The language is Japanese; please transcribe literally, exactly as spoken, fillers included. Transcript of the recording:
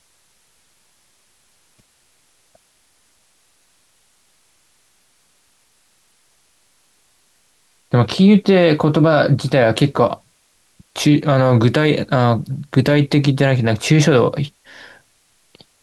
でも、金融って言葉自体は結構、ち、あの、具体、あ、具体的じゃなくて、なんか抽象度